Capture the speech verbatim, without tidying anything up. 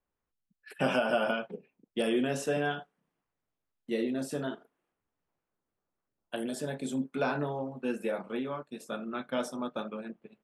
Y hay una escena, y hay una escena, hay una escena que es un plano desde arriba que está en una casa matando gente.